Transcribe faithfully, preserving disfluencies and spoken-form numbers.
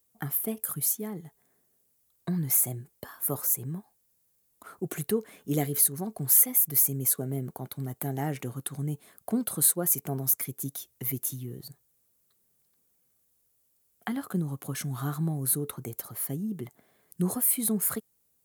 Un fait crucial. On ne s'aime pas forcément. Ou plutôt, il arrive souvent qu'on cesse de s'aimer soi-même quand on atteint l'âge de retourner contre soi ces tendances critiques vétilleuses. Alors que nous reprochons rarement aux autres d'être faillibles, nous refusons fréquemment